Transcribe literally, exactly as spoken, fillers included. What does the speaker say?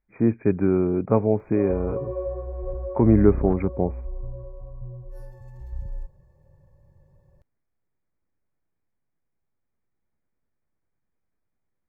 c'est de d'avancer euh, comme ils le font, je pense.